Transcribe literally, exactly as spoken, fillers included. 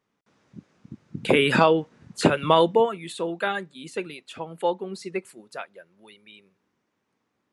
其後陳茂波與數間以色列創科公司的負責人會面